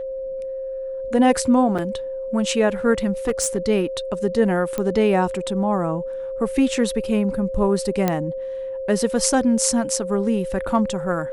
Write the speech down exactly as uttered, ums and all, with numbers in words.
The next moment, when she had heard him fix the date of the dinner for the day after tomorrow, her features became composed again, as if a sudden sense of relief had come to her.